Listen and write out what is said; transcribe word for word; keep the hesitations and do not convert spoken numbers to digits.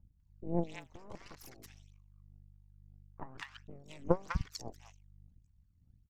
University.